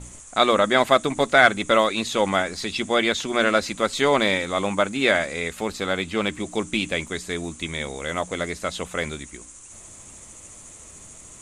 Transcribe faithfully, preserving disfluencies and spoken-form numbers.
Allora, abbiamo fatto un po' tardi, però insomma, se ci puoi riassumere la situazione, la Lombardia è forse la regione più colpita in queste ultime ore, no? Quella che sta soffrendo di più.